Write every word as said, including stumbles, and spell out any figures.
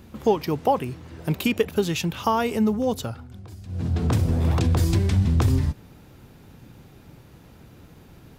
Support your body and keep it positioned high in the water.